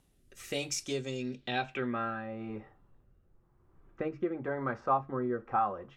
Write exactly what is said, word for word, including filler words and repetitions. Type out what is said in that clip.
Thanksgiving after my... Thanksgiving during my sophomore year of college,